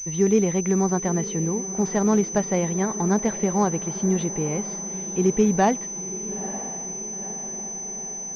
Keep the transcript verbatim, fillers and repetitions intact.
violer les règlements internationaux concernant l'espace aérien en interférant avec les signaux G P S, et les pays baltes